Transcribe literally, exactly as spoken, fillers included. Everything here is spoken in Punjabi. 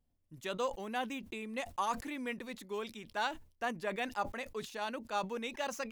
ਜਦੋਂ ਉਨ੍ਹਾਂ ਦੀ ਟੀਮ ਨੇ ਆਖ਼ਰੀ ਮਿੰਟ ਵਿੱਚ ਗੋਲ ਕੀਤਾ ਤਾਂ ਜਗਨ ਆਪਣੇ ਉਤਸ਼ਾਹ ਨੂੰ ਕਾਬੂ ਨਹੀਂ ਕਰ ਸਕਿਆ।